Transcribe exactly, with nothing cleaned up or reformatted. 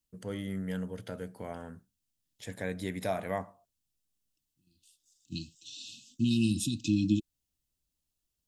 poi mi hanno portato ecco, a cercare di evitare, va. Sì. E infatti